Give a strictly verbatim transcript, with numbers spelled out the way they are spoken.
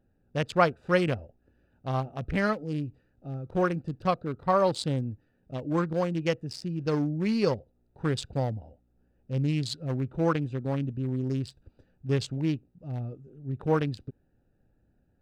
That's right, Fredo. Uh, apparently, uh, according to Tucker Carlson, uh, we're going to get to see the real Chris Cuomo. And these uh, recordings are going to be released this week. Uh, recordings